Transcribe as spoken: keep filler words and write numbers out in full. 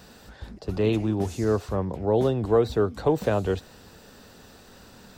Today we will hear from Roland Grosser co-founder